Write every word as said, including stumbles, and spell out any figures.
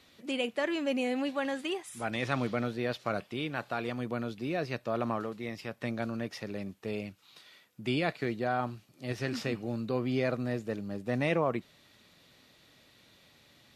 Director, bienvenido y muy buenos días. Vanessa, muy buenos días para ti. Natalia, muy buenos días. Y a toda la amable audiencia tengan un excelente día, que hoy ya es el segundo viernes del mes de enero. Ahorita